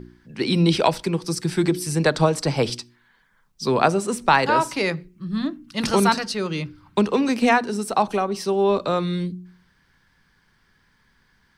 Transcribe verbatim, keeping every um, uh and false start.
ihnen nicht oft genug das Gefühl gibt, sie sind der tollste Hecht. So, also es ist beides. Ah, okay. Mhm. Interessante und, Theorie. Und umgekehrt ist es auch, glaube ich, so, ähm,